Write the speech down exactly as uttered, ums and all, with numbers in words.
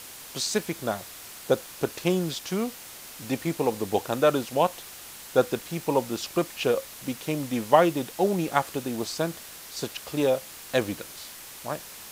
specific now that pertains to the people of the book, and that is what? That the people of the scripture became divided only after they were sent such clear evidence, right?